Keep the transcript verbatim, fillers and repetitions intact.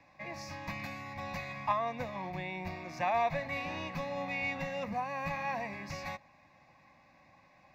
On the wings of an eagle we will rise.